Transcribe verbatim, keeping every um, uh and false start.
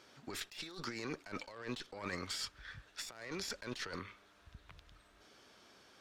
with teal green and orange awnings, signs and trim.